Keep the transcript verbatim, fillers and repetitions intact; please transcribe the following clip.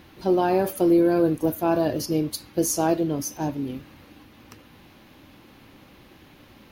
Palaio Faliro in Glyfada is named Poseidonos Avenue.